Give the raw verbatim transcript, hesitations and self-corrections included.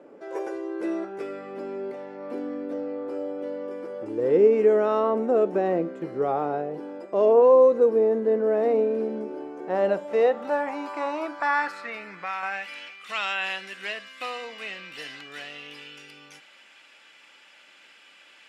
Laid her on the bank to dry, oh, the wind and rain, and a fiddler he came passing by, crying the dreadful wind and rain.